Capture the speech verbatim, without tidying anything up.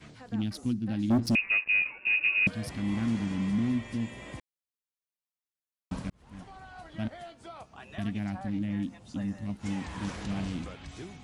chi mi ascolta dall'inizio Francesca Milano dove molto va regalato a lei il microfono per fare